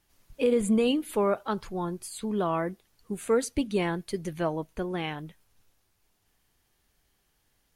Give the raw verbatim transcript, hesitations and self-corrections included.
It is named for Antoine Soulard, who first began to develop the land.